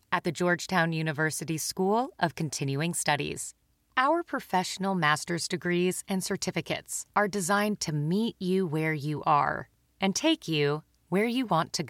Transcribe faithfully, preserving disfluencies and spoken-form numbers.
at the Georgetown University School of Continuing Studies. Our professional master's degrees and certificates are designed to meet you where you are and take you where you want to